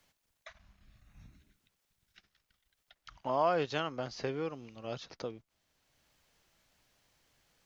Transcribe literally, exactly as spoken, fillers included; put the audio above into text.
Ay canım, ben seviyorum bunları. Açıl tabii.